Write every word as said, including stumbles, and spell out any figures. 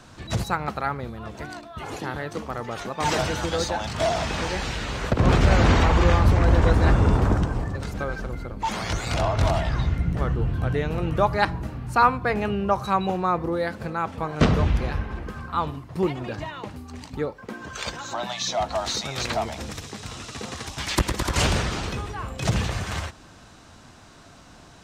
sangat rame men. Oke, cara itu parah banget. delapan belas ke zero aja. Oke, oke, kabur langsung aja gasnya. Seru-seru. Waduh, ada yang ngendok ya. Sampai ngendok kamu mah bro ya. Kenapa ngendok ya? Ampun dah. Yuk.